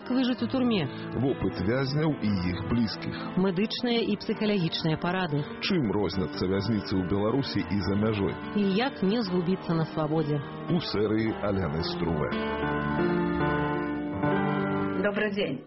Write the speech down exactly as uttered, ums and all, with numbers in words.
Выжить у турме. Вопыт вязняў і іх блізкіх. Медычныя і псіхалагічныя парады. Чым розняцца вязніцы ў Беларусі і за мяжой? І як не згубіцца на свабодзе. У серыі Алены Струве. Добрый день.